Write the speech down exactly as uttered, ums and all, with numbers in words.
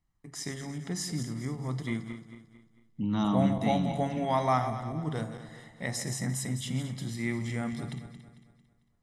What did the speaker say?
que seja um empecilho, viu, Rodrigo? Não, Como, como, entendi. como a largura é sessenta centímetros e o diâmetro do